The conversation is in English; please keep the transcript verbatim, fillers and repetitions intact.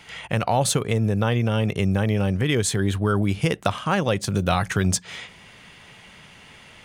and also in the ninety-nine in ninety-nine video series where we hit the highlights of the doctrines